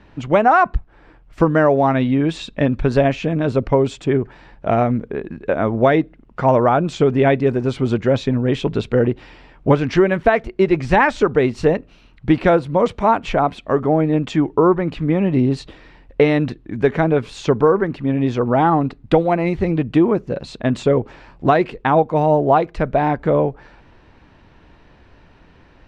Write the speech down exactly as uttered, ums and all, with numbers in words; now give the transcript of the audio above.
went up for marijuana use and possession as opposed to um, uh, white Coloradans. So the idea that this was addressing a racial disparity wasn't true. And in fact, it exacerbates it because most pot shops are going into urban communities, and the kind of suburban communities around don't want anything to do with this. And so like alcohol, like tobacco,